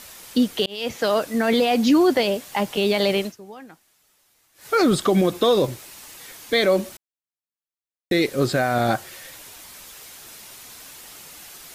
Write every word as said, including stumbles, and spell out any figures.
y que eso no le ayude a que ella le den su bono. Pues como todo. Pero, sí, o sea,